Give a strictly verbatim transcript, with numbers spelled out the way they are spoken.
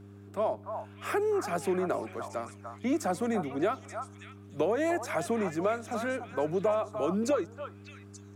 더 한 자손이 나올 것이다. 이 자손이 누구냐? 너의 자손이지만 사실 너보다 먼저